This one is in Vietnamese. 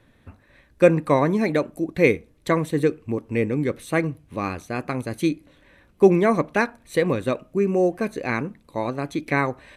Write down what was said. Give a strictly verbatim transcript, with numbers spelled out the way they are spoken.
Cần có những hành động cụ thể trong xây dựng một nền nông nghiệp xanh và gia tăng giá trị. Cùng nhau hợp tác sẽ mở rộng quy mô các dự án có giá trị cao